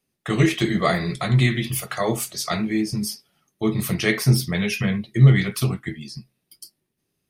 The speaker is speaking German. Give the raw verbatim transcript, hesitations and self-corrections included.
Gerüchte über einen angeblichen Verkauf des Anwesens wurden von Jacksons Management immer wieder zurückgewiesen.